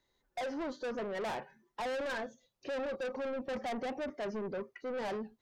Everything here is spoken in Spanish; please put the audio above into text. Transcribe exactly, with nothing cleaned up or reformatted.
Es justo señalar, además, que junto con la importante aportación doctrinal